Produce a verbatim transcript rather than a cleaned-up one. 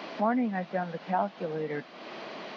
This morning I found the calculator